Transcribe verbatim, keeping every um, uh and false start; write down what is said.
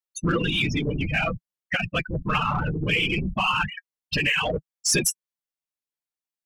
It's really easy when you have guys like LeBron, Wade, and Bosh to now, since